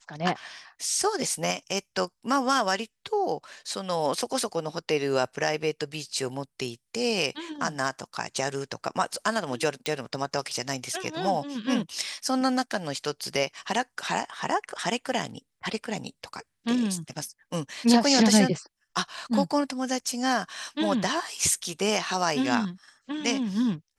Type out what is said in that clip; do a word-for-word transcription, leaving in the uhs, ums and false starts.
すかあ、ね。そうですね。えっと、まあまあ、割と、その、そこそこのホテルはプライベートビーチを持っていて、うん。アナとか ジャル とか、まあ、アナも ジャル、ジャルも泊まったわけじゃないんですけれども、うんうんうんうん。うん、そんな中の一つで、ハラ、ハラ、ハラ、ハレクラニ、ハレクラニとかって知っうん。てます？うん。そいや、こに私の、知らないです。あ、うん。高校の友達が、もう大うん。好きで、ハワイが。うん。うんで、うんうん。